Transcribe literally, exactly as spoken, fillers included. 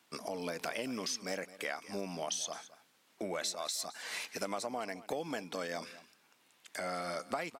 olleita ennusmerkkejä muun muassa U S A:ssa. Ja tämä samainen kommentoija öö, väitti,